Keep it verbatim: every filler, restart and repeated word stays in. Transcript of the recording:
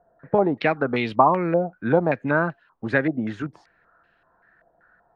pas les cartes de baseball, là, là maintenant, vous avez des outils.